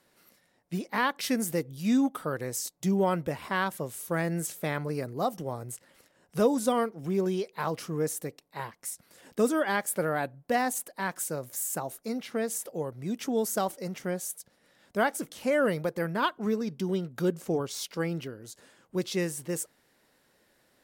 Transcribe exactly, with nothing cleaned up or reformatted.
The actions that you, Curtis, do on behalf of friends, family, and loved ones, those aren't really altruistic acts. Those are acts that are at best acts of self-interest or mutual self-interest. They're acts of caring, but they're not really doing good for strangers, which is this